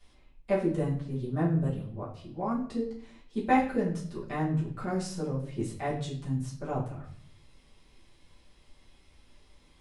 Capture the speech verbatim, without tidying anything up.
Evidently remembering what he wanted, he beckoned to Andrew Cursor, his adjutant's brother.